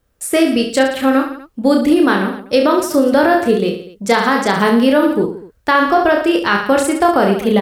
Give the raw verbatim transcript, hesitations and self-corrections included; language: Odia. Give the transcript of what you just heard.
ସେ ବିଚକ୍ଷଣ, ବୁଦ୍ଧିମାନ ଏବଂ ସୁନ୍ଦର ଥିଲେ, ଯାହା ଜାହାଙ୍ଗୀରଙ୍କୁ ତାଙ୍କ ପ୍ରତି ଆକର୍ଷିତ କରିଥିଲା।